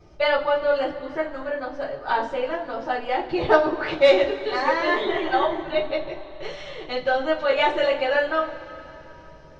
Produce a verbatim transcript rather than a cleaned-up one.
Pero cuando les puse el nombre no sa a Ceylan no sabía que era mujer, yo le Ah. dije hombre. Entonces, pues, ya se le quedó el nom